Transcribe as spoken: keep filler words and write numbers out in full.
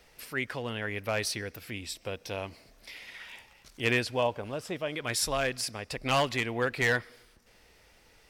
free culinary advice here at the feast, but uh, it is welcome. Let's see if I can get my slides, my technology to work here.